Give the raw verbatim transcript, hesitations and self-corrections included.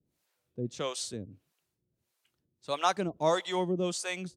They chose sin. So I'm not going to argue over those things.